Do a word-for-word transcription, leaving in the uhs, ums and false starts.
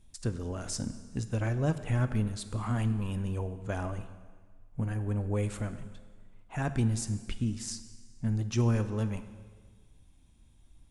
of the lesson is that I left happiness behind me in the old valley when I went away from it. Happiness and peace and the joy of living.